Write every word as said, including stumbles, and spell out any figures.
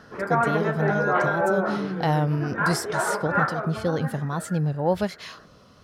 Conteren van de resultaten. Um, dus er schoot natuurlijk niet veel informatie meer over.